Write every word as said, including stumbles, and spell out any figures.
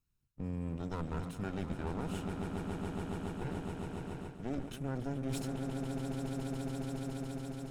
hmm, ne derler, tünele giriyorlar. Ve tünelden geçtikleri